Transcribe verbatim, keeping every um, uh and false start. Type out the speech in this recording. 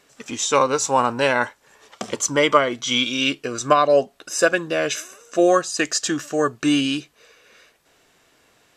if you saw this one on there, it's made by G E. It was modeled seven dash four six two four B.